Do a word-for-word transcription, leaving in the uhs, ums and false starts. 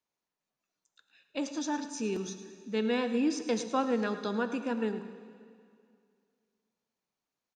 Estos arxius de medis es poden automàticament compilar i exportar des del navegador.